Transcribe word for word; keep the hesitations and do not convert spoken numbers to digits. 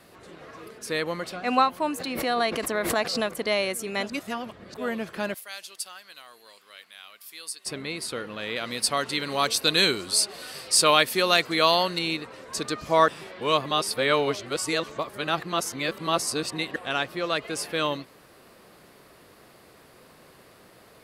Say it one more time. In what forms do you feel like it's a reflection of today, as you mentioned? We're in a kind of fragile time in our world right now. It feels it to me, certainly. I mean, it's hard to even watch the news. So I feel like we all need to depart. And I feel like this film